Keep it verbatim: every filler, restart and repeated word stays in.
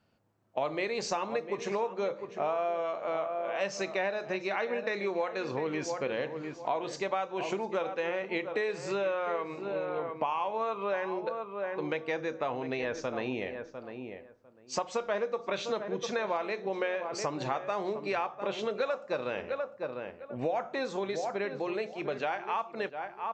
और मेरे सामने और कुछ लोग आ, आ, ऐसे कह रहे थे कि I will tell you what is Holi spirit, और उसके बाद वो शुरू करते हैं इट इज पावर एंड, तो मैं कह देता हूं नहीं, ऐसा नहीं है, ऐसा नहीं है। सबसे पहले तो प्रश्न पूछने वाले को मैं समझाता हूं कि आप प्रश्न गलत कर रहे हैं, गलत कर रहे हैं। व्हाट इज होली स्पिरिट बोलने की बजाय आपने